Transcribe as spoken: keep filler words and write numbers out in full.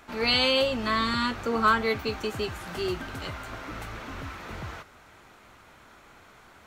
Gray na two hundred fifty-six gig. Ito.